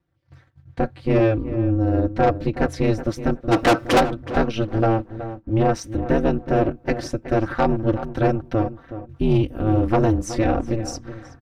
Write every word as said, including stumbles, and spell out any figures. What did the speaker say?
Takie, ta aplikacja jest dostępna także dla miast Deventer, Exeter, Hamburg, Trento i Walencja, więc